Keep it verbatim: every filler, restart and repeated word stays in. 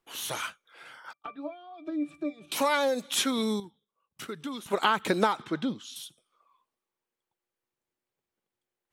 I do all these things trying to produce what I cannot produce.